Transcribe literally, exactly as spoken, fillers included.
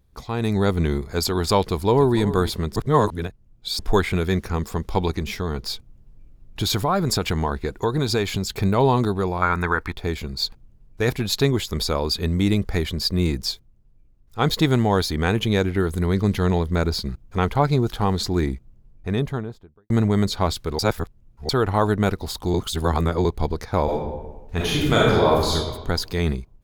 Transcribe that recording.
declining revenue as a result of lower reimbursements or portion of income from public insurance. To survive in such a market, organizations can no longer rely on their reputations. They have to distinguish themselves in meeting patients' needs. I'm Stephen Morrissey, managing editor of the New England Journal of Medicine, and I'm talking with Thomas Lee, an internist at Brigham and Women's Hospital, professor at Harvard Medical School of Public Health, and chief medical officer of Press Ganey.